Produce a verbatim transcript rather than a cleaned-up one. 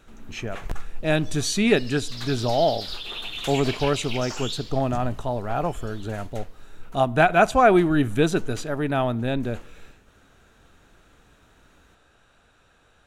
And to see it just dissolve over the course of like what's going on in Colorado, for example, um, that that's why we revisit this every now and then to